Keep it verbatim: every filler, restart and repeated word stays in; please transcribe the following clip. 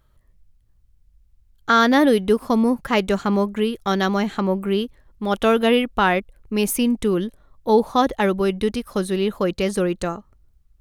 আন আন উদ্যোগসমূহ খাদ্য সামগ্ৰী, অনাময় সামগ্ৰী, মটৰগাড়ীৰ পাৰ্ট, মেচিন টুল, ঔষধ আৰু বৈদ্যুতিক সঁজুলিৰ সৈতে জড়িত।